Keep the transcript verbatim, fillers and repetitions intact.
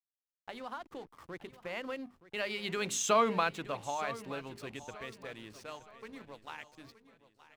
Are you a hardcore cricket fan when, you know, you're doing so much at the highest level to get the best out of yourself? When you relax,